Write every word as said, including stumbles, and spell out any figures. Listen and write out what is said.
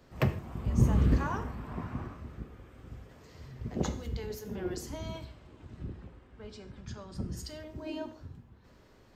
inside the car. Entry windows and mirrors here. Radio controls on the steering wheel.